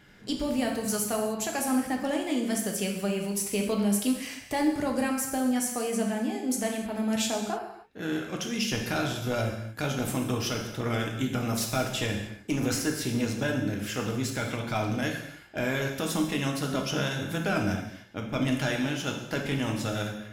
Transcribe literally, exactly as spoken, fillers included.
i powiatów zostało przekazanych na kolejne inwestycje w województwie podlaskim. Ten program spełnia swoje zadanie, zdaniem pana marszałka? E, oczywiście każde, każde fundusze, które idą na wsparcie inwestycji niezbędnych w środowiskach lokalnych, e, to są pieniądze dobrze wydane. Pamiętajmy, że te pieniądze